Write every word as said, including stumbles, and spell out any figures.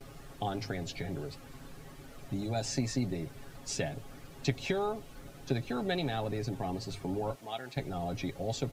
on transgenderism. The U S C C D said, to cure, to the cure of many maladies and promises for more modern technology also